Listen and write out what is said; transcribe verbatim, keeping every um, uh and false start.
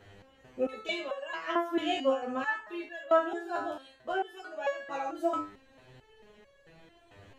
त्यही भएर आफूले घरमा प्रिपेयर गर्नुस् अब गर्नु सक्नु भएर फलाउनु सक्नु